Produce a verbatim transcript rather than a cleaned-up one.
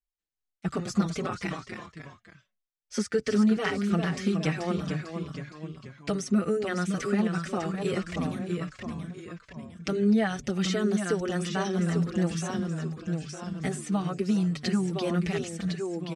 Jag kommer snart tillbaka. Så skuttade hon iväg från den trygga hålan. De små ungarna satt själva kvar i öppningen. De njöt av att känna solens värme mot nosen. En svag vind drog genom pälsen.